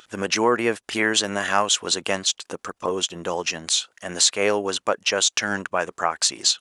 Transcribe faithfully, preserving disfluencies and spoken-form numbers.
The majority of peers in the House was against the proposed indulgence, and the scale was but just turned by the proxies.